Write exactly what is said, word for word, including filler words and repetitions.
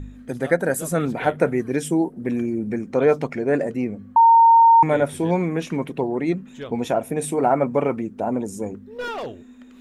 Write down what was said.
الدكاترة أساسا حتى بيدرسوا بال... بالطريقة التقليدية القديمة. هم نفسهم مش متطورين ومش عارفين السوق العمل بره بيتعامل ازاي.